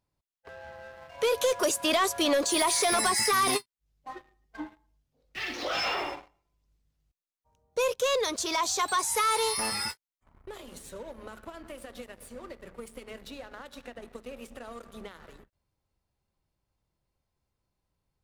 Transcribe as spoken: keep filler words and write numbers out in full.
Perché questi rospi non ci lasciano passare? Perché non ci lascia passare? Ma insomma, quanta esagerazione per questa energia magica dai poteri straordinari!